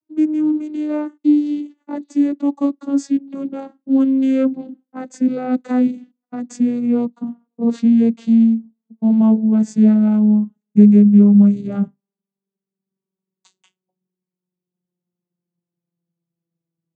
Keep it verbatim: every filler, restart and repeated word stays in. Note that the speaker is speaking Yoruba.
Minimia iyi àti ètò kankan sínú náà. Wọ́n ní ẹ̀bùn àti làákàyè àti èrè ọkàn. Ó fi yẹ kí wọ́n máa hùwà sí ara wọn gẹ́gẹ́ bí ọmọ ìyá.